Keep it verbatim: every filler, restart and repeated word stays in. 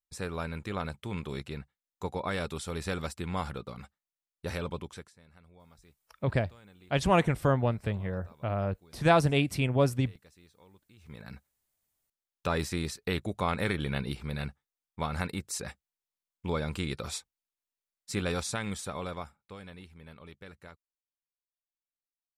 sellainen tilanne tuntuikin, koko ajatus oli selvästi mahdoton. Ja helpotuksekseen hän huomasi... Okay, I just want to confirm one thing here. Uh, twenty eighteen was the... Eikä siis ollut ihminen. Tai siis ei kukaan erillinen ihminen, vaan hän itse. Luojan kiitos. Sillä jos sängyssä oleva toinen ihminen oli pelkkää...